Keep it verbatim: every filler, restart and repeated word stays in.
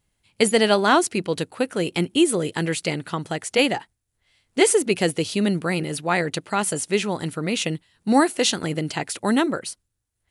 is that it allows people to quickly and easily understand complex data. This is because the human brain is wired to process visual information more efficiently than text or numbers.